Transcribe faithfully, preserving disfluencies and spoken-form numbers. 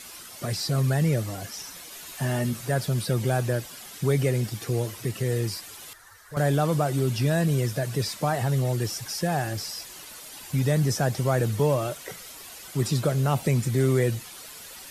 by so many of us. And that's why I'm so glad that we're getting to talk, because what I love about your journey is that despite having all this success, you then decide to write a book which has got nothing to do with